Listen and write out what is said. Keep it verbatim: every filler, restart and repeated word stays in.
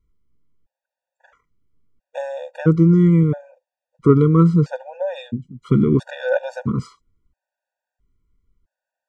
Eh, que no tiene problemas alguno y suele gustar ayudarlos a más.